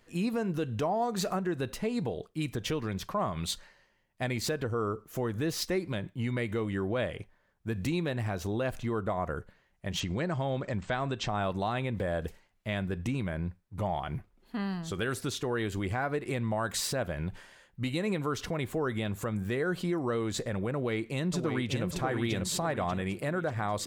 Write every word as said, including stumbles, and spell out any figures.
Even the dogs under the table eat the children's crumbs. And he said to her, for this statement, you may go your way. The demon has left your daughter. And she went home and found the child lying in bed and the demon gone. Hmm. So there's the story as we have it in Mark seven. Beginning in verse twenty-four again, from there he arose and went away into away the region into of Tyre and Sidon, and he entered a house